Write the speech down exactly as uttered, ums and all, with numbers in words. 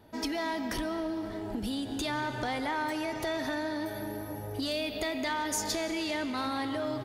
द्व्याघ्रो भीत्या पलायतः एतदाश्चर्यमालोक्य